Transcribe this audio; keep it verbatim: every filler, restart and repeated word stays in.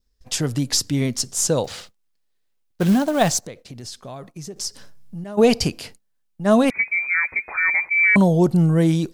nature of the experience itself. But another aspect he described is it's noetic. Noetic, ordinary